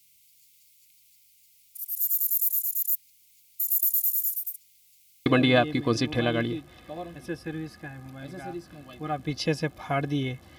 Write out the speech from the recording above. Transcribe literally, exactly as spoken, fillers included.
बंडी है आपकी, कौन सी ठेला गाड़ी है? ऐसे सर्विस का है मोबाइल का, पूरा पीछे से फाड़ दिए।